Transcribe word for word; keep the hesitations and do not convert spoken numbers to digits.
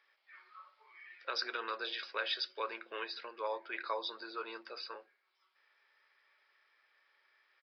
As granadas de flecha explodem com um estrondo alto e causam desorientação.